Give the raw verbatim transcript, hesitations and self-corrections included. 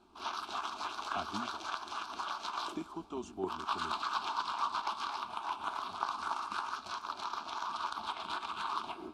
Arriba. T J Osborne Comedia.